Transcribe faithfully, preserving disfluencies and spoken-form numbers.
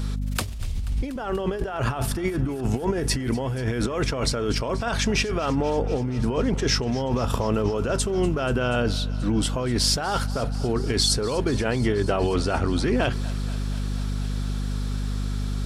این برنامه در هفته دوم تیر ماه هزار و چهارصد و چهار پخش میشه و ما امیدواریم که شما و خانوادتون بعد از روزهای سخت و پر اضطراب جنگ دوازده روزه